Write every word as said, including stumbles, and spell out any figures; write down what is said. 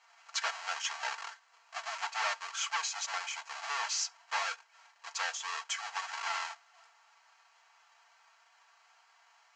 It's got a nicer motor. Although the Diablo Swiss is nicer than this, but it's also a two hundred.